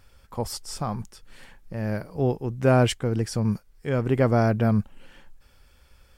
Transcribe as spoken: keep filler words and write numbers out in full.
kostsamt. Eh, och, och där ska liksom övriga världen